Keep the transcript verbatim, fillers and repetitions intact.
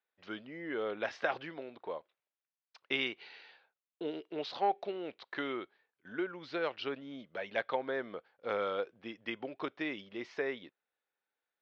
devenu euh, la star du monde, quoi. Et on, on se rend compte que le loser Johnny, bah, il a quand même euh, des, des bons côtés. Il essaye